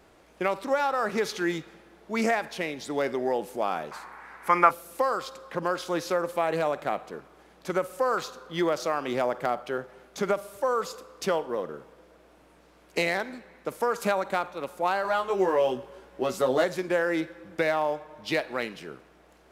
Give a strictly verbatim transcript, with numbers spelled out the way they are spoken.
You know, throughout our history, we have changed the way the world flies. From the first commercially certified helicopter, to the first U S Army helicopter, to the first tilt rotor. And the first helicopter to fly around the world was the legendary Bell Jet Ranger.